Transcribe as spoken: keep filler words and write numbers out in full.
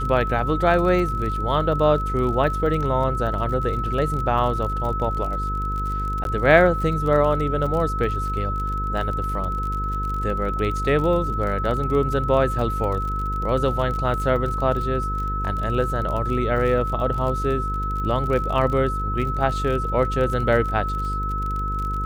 by gravel driveways which wound about through wide-spreading lawns and under the interlacing boughs of tall poplars. At the rear, things were on even a more spacious scale than at the front. There were great stables where a dozen grooms and boys held forth, rows of vine-clad servants' cottages, an endless and orderly array of outhouses, long grape arbors, green pastures, orchards, and berry patches.